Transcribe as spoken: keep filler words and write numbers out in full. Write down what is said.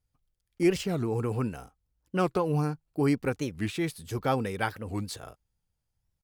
ईर्ष्यालु हुनुहुन्न, न त उहाँ कोहीप्रति विशेष झुकाउ नै राख्नुहुन्छ।